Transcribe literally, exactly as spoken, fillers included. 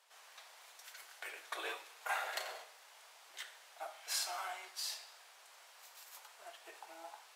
Bit of glue up the sides, add a bit more.